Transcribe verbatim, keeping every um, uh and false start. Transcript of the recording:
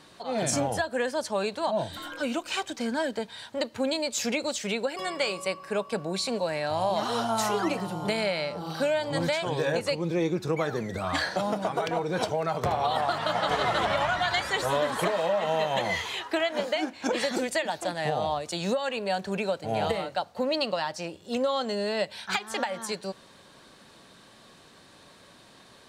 네. 진짜 그래서 저희도 어. 아, 이렇게 해도 되나? 이때 근데 본인이 줄이고 줄이고 했는데 이제 그렇게 모신 거예요. 추린 게 그 정도. 네, 아. 그랬는데 네, 이제 그분들의 얘기를 들어봐야 됩니다. 가만히 오는데 전화가 여러 번 했을 수 어, 있어요. 그럼. 그랬는데 이제 둘째를 낳았잖아요. 어. 이제 유월이면 돌이거든요. 어. 네. 그러니까 고민인 거예요. 아직 인원을 할지 아. 말지도.